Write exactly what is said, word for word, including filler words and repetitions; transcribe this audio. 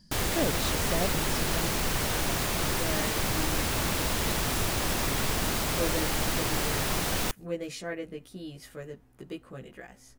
Good, she said. For the, the, where they sharded the keys for the, the Bitcoin address.